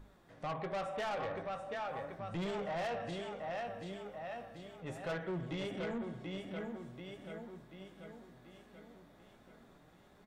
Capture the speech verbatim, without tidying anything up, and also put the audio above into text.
तो आपके पास क्या आ गया? आपके पास क्या आ गया? D H D H D H equal to D U D U D U D you